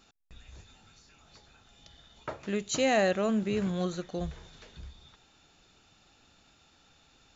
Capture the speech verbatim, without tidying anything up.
включи айрон би музыку